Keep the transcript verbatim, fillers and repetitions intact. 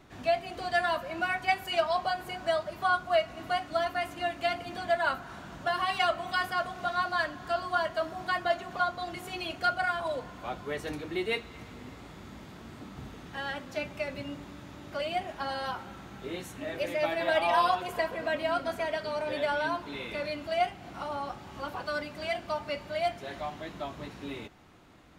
Get into the raft. Emergency. Open seatbelt. Evacuate. Invite life vest here. Get into the raft. Bahaya. Buka sabuk pengaman. Keluar. Kembungkan baju pelampung di sini. Ke perahu. Evacuation completed. Uh, check cabin clear. Uh, is, everybody is everybody out? out? Is everybody out? Masih ada orang di dalam. Clear. Cabin clear. Uh, lavatory clear. Cockpit clear. Check cockpit. Cockpit clear.